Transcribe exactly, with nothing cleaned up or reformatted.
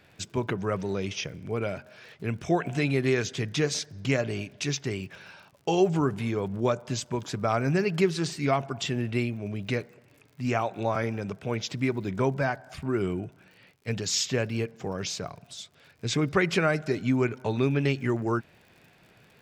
this book of Revelation. What a, an important thing it is to just get a just a overview of what this book's about. And then it gives us the opportunity, when we get the outline and the points, to be able to go back through and to study it for ourselves. And so we pray tonight that you would illuminate your word.